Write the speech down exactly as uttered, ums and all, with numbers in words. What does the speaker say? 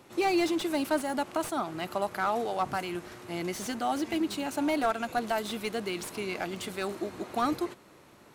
E aí a gente vem fazer a adaptação, né? Colocar o, o aparelho é, nesses idosos e permitir essa melhora na qualidade de vida deles, que a gente vê o, o quanto